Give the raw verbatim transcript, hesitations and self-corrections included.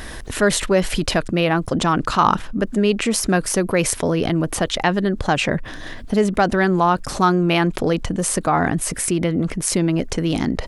The first whiff he took made Uncle John cough, but the Major smoked so gracefully and with such evident pleasure that his brother-in-law clung manfully to the cigar and succeeded in consuming it to the end.